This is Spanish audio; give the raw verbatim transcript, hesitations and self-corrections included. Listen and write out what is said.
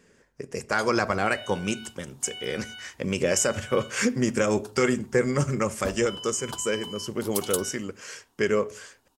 Estaba con la palabra commitment en, en mi cabeza, pero mi traductor interno nos falló, entonces no sé, no supe cómo traducirlo. Pero